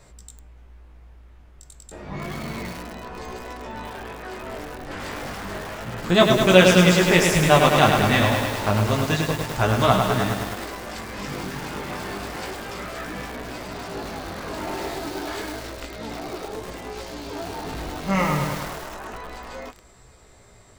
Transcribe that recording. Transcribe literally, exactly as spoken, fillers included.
그냥 목표 달성이 실패했습니다 밖에 안 되네요. 다른 건 뜨지도 다른 건 안 뜨네.